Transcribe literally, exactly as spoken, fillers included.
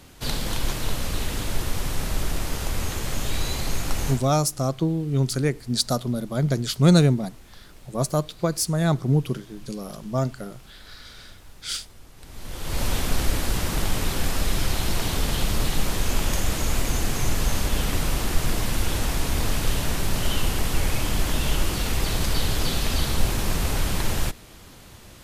Cumva statul, eu înțeleg că nici statul nu are bani, dar nici noi nu avem bani. Cumva statul poate să mai ia împrumuturi de la banca.